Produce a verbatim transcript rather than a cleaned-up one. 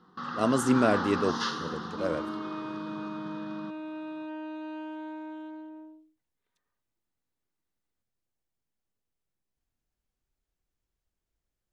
Ama Zimmer diye de okunur. Evet.